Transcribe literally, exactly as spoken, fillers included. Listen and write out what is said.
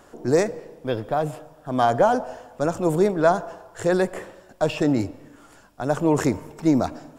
למרכז המעגל, ואנחנו עוברים לחלק השני. אנחנו הולכים פנימה.